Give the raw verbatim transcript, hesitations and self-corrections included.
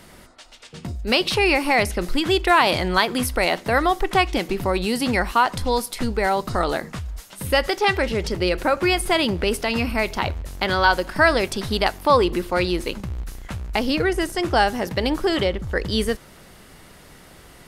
Make sure your hair is completely dry and lightly spray a thermal protectant before using your Hot Tools two-barrel curler. Set the temperature to the appropriate setting based on your hair type, and allow the curler to heat up fully before using. A heat-resistant glove has been included for ease of